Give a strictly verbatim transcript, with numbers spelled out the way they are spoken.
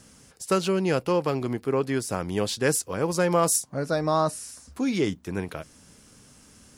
スタジオには当番組プロデューサー三好です。おはようございます。おはようございます。プイエイって何か